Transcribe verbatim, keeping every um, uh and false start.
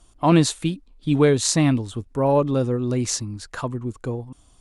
On his feet he wears sandals with broad leather lacings covered with gold.